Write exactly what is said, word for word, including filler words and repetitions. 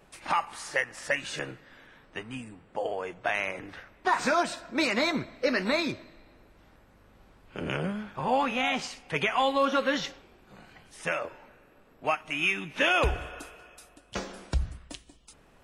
Pop Sensation, the new boy band. That's us, me and him, him and me. Huh? Oh, yes, forget all those others. So, what do you do?